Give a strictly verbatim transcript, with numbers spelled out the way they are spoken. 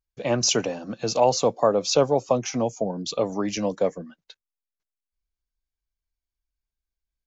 Amsterdam is also part of several functional forms of regional government.